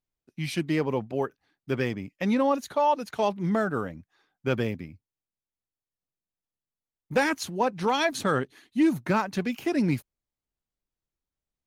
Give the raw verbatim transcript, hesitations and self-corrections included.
you should be able to abort the baby. And you know what it's called? It's called murdering the baby. That's what drives her. You've got to be kidding me.